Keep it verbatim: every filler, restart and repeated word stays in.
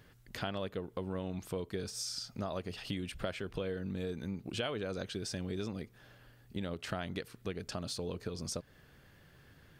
kind of like a, a roam focus, not like a huge pressure player in mid. And Xiao Weijia is actually the same way. He doesn't like, you know, try and get like a ton of solo kills and stuff.